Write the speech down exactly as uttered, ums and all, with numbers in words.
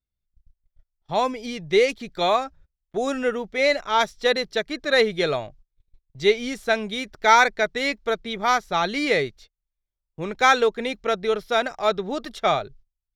हम ई देखि कऽ पूर्णरूपेण आश्चर्यचकित रहि गेलहुँ जे ई सङ्गीतकार कतेक प्रतिभाशाली अछि। हुनका लोकनिक प्रदर्शन अद्भुत छल।